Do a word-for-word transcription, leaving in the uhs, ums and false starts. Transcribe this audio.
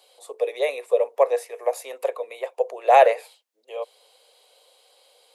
súper bien y fueron, por decirlo así, entre comillas, populares. Yo